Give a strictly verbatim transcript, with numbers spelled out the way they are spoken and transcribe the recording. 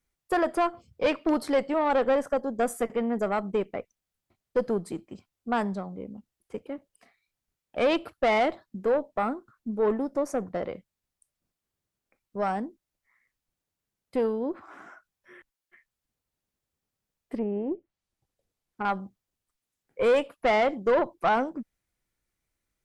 चल अच्छा एक पूछ लेती हूँ, और अगर इसका तू दस सेकंड में जवाब दे पाई तो तू जीती, मान जाऊंगी मैं, ठीक है। एक पैर दो पंख, बोलू तो सब डरे। वन टू थ्री, हाँ, एक पैर दो पंख,